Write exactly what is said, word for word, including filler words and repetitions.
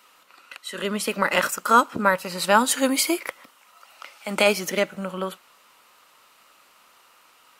surimi stick, maar echte krab. Maar het is dus wel een surimi stick. En deze drie heb ik nog los.